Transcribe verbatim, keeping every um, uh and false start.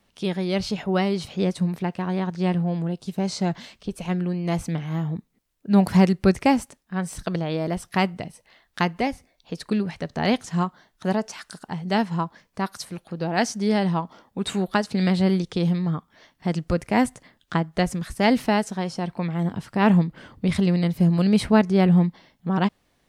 كيغير شي حوايج في حياتهم في لاكارير ديالهم ولا كيفاش كيتعاملوا الناس معاهم. دونك في هذا البودكاست غنستقبل عيالات قادات قادات حيت كل وحده بطريقتها قدرت تحقق اهدافها، طاقت في القدرات ديالها وتفوقات في المجال اللي كيهمها. في هذا البودكاست قادات مختلفات غيشاركوا معنا افكارهم ويخليونا نفهموا المشوار ديالهم.